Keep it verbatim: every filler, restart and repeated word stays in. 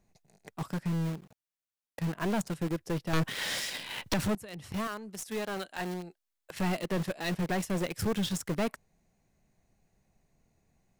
auch gar keinen, keinen Anlass dafür gibt, sich da davon zu entfernen, bist du ja dann ein, ein vergleichsweise exotisches Gewächs.